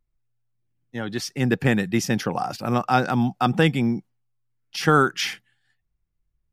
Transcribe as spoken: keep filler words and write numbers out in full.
you know, just independent, decentralized. I don't, I, I'm I'm thinking church